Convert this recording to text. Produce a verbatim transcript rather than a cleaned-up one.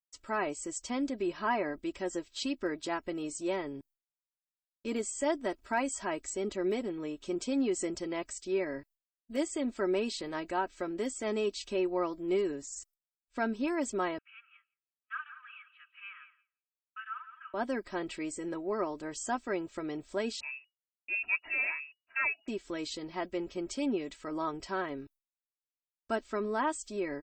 prices tend to be higher because of cheaper Japanese yen. It is said that price hikes intermittently continues into next year. This information I got from this N H K World News. From here is my opinion. Not only in Japan, but also other countries in the world are suffering from inflation. Deflation had been continued for a long time. But from last year,